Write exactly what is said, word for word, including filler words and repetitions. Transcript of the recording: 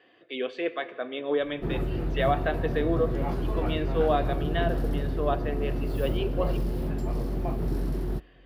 que yo sepa, que también obviamente sea bastante seguro, y comienzo a caminar, comienzo a hacer ejercicio allí.